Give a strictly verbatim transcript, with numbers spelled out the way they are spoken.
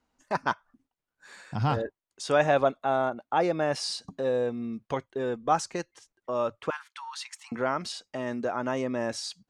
Uh-huh. Uh, so I have an, an I M S um, port, uh, basket, uh, twelve to sixteen grams, and an I M S